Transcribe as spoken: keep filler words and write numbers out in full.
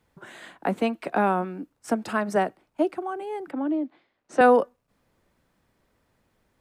I think um, sometimes that, hey, come on in, come on in. So